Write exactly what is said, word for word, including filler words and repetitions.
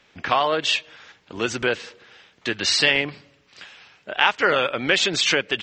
In college, Elizabeth did the same. After a, a missions trip that